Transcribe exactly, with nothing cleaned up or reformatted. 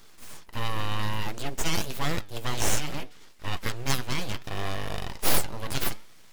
Euh, Guillaume Tell, il va, il va gérer euh, à merveille, euh, on va dire,